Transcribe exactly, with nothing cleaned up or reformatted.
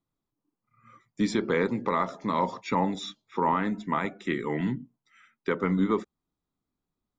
Diese beiden brachten auch Johns Freund Mikey um, der beim Überfall